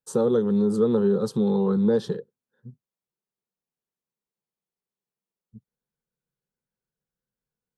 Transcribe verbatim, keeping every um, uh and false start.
بس أقول لك بالنسبة لنا بيبقى اسمه الناشئ.